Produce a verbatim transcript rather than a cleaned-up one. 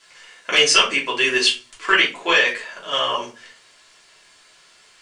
I mean, some people do this pretty quick. Um,